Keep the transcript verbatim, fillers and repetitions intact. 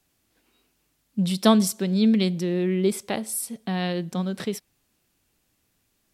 du temps disponible et de l'espace euh, dans notre esprit.